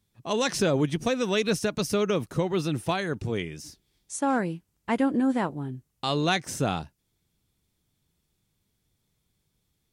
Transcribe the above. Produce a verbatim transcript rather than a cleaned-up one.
Alexa, would you play the latest episode of Cobras and Fire, please? Sorry, I don't know that one. Alexa.